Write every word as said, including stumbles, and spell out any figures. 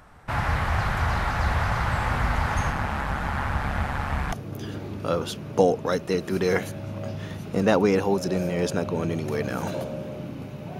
Uh, bolt right there through there, and that way it holds it in there. It's not going anywhere now.